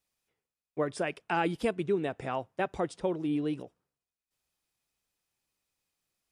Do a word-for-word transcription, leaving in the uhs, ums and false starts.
where it's like, uh, you can't be doing that, pal. That part's totally illegal.